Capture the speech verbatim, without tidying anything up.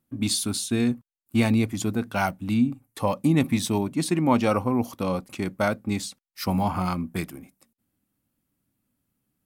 بیست و سه یعنی اپیزود قبلی تا این اپیزود یه سری ماجراها رخ داد که بد نیست شما هم بدونید.